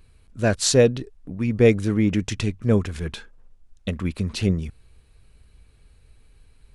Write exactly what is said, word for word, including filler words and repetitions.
That said, we beg the reader to take note of it, and we continue.